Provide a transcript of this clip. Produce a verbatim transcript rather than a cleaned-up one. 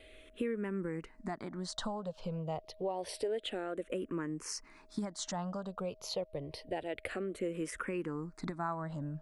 He remembered that it was told of him that, while still a child of eight months, he had strangled a great serpent that had come to his cradle to devour him.